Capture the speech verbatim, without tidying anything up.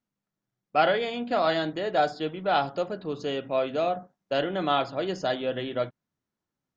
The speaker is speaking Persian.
برای اینکه آینده دستیابی به اهداف توسعه پایدار درون مرزهای سیاره‌ای را